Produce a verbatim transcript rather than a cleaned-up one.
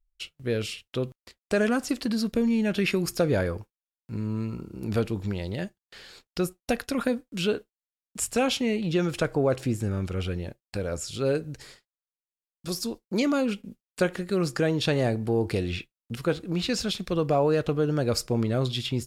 wiesz, to te relacje wtedy zupełnie inaczej się ustawiają, według mnie, nie? To tak trochę, że strasznie idziemy w taką łatwiznę, mam wrażenie teraz, że po prostu nie ma już takiego rozgraniczenia, jak było kiedyś. Mi się strasznie podobało, ja to będę mega wspominał z dzieciństwa,